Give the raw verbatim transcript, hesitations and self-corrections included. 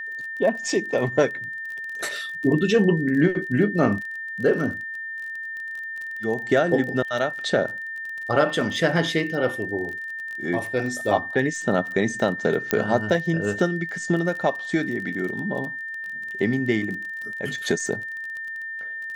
Gerçekten bak. Urduca bu Lüb- Lübnan değil mi? Yok ya, O, Lübnan Arapça. Arapça mı? Şey, ha, şey tarafı bu. Ee, Afganistan. Afganistan, Afganistan tarafı. Hatta Ha, evet. Hindistan'ın bir kısmını da kapsıyor diye biliyorum ama emin değilim açıkçası.